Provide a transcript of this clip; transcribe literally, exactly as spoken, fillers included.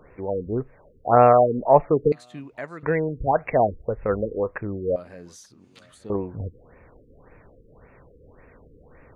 you want to do. Um, also, thanks to Evergreen Podcast. That's our network who uh, has so